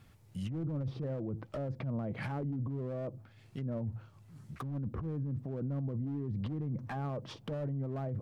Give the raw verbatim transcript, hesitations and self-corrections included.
you're going to share with us kind of like how you grew up, you know, going to prison for a number of years, getting out, starting your life